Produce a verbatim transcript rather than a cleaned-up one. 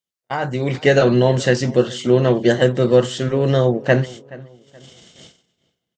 قعد يقول كده وان هو مش هيسيب برشلونة وبيحب برشلونة وكان